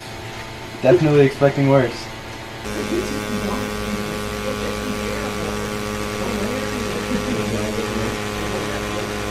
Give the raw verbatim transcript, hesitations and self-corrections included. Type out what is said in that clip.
Definitely expecting worse.